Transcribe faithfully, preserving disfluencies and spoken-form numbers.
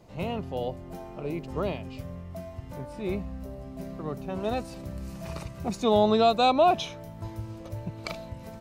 handful out of each branch. You can see for about ten minutes, I've still only got that much.